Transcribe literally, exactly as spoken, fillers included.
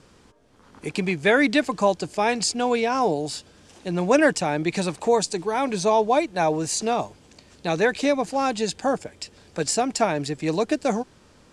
It can be very difficult to find snowy owls in the wintertime because, of course, the ground is all white now with snow. Now, their camouflage is perfect, but sometimes if you look at the